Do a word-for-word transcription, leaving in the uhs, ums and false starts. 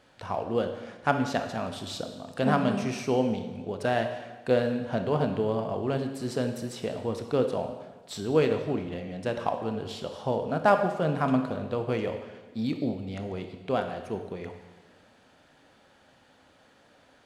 讨论他们想象的是什么，跟他们去说明我在跟很多很多、呃、无论是资深之前或者是各种职位的护理人员在讨论的时候，那大部分他们可能都会有以五年为一段来做规划。